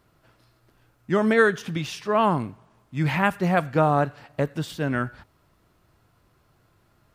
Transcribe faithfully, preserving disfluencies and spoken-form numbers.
Your marriage to be strong, you have to have God at the center.